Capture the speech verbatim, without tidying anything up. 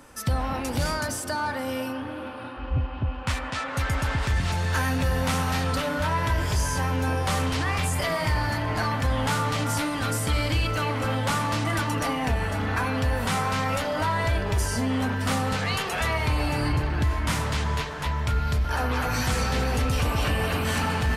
Storm, you're starting. I'm under arrest. I'm a one-night stand. Don't belong to no city. Don't belong to no man. I'm the violence in the pouring rain. I'm a hurricane.